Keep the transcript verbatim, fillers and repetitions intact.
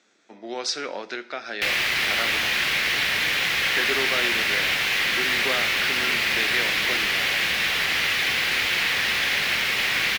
무엇을 얻을까 하여 바라보노? 베드로가 이르되 은과 금은 내게 없거니와